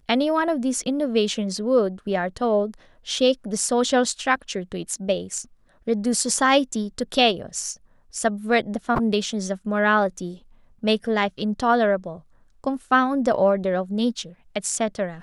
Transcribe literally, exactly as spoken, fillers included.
Any one of these innovations would, we are told, shake the social structure to its base, reduce society to chaos, subvert the foundations of morality, make life intolerable, confound the order of nature, et cetera.